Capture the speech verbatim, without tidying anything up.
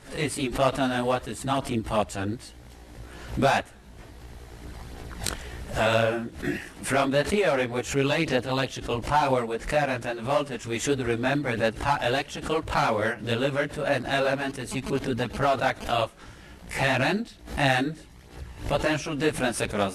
is important and what is not important. But uh, from the theorem which related electrical power with current and voltage, we should remember that po electrical power delivered to an element is equal to the product of current and potential difference across